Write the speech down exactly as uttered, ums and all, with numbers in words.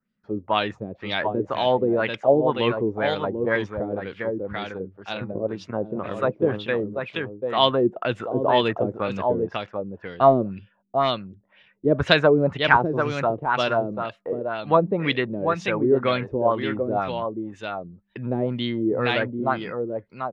was body snatching. I, that's all they like. That's all the locals there, like very proud of it. Very proud of it. I don't know. Body snatching. It's like their thing. It's like their thing. All they. It's all they talk about. It's all they talk about in the tours. Um. Um. Yeah. Besides that, we went to castles and stuff. But um. But um. One thing we did notice. One thing we were going to all these. We were going to all these um. ninety or like ninety or like not